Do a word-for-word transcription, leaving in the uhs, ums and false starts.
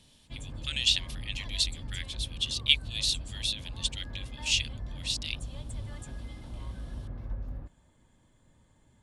You will punish him for introducing a practice which is equally subversive and destructive of ship or state.